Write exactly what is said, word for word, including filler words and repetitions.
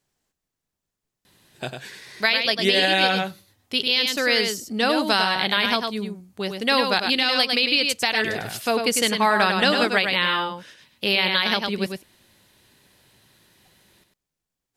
Right? Like, yeah. maybe the, the answer is Nova, and I help you with Nova. You know, like, maybe it's better yeah. to focus in hard on Nova right now, and I help you with